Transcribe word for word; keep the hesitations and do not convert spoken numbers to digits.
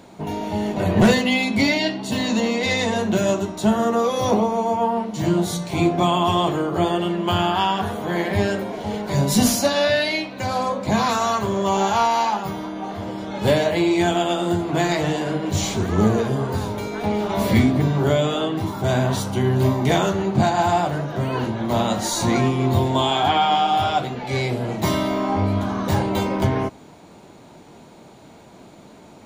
When you get to the end of the tunnel, just keep on running, my friend, 'cause this ain't no kind of life that a young man should live. If you can run faster than gunpowder burn, might see the light again.